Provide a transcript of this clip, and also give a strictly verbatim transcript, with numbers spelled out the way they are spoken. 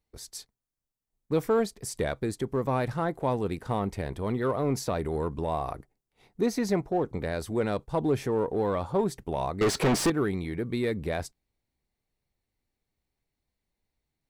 posts. The first step is to provide high-quality content on your own site or blog. This is important as when a publisher or a host blog is considering you to be a guest